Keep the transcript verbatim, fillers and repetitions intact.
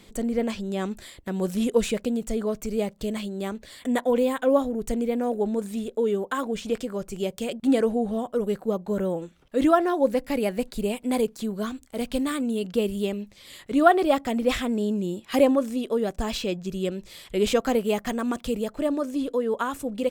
tanire na hinya na muthii ucio akinyita igoti riake na hinya na uria rwahurutanire noguo muthii uyu agucirie kigoti giake nginya ruhuho rugikua ngoro. Riũa no gũthekaria thekire na rĩkiuga reke nanie ngerie. Riũa nĩ rĩakanire hanini harĩa muthii uyu atacenjirie, rĩgĩcoka rĩgĩakana makĩria kũrĩa muthii uyu afungire